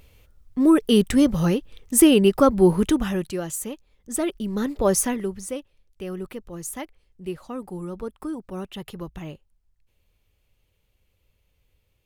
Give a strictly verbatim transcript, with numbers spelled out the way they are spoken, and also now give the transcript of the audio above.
মোৰ এইটোৱে ভয় যে এনেকুৱা বহুতো ভাৰতীয় আছে যাৰ ইমান পইচাৰ লোভ যে তেওঁলোকে পইচাক দেশৰ গৌৰৱতকৈ ওপৰত ৰাখিব পাৰে।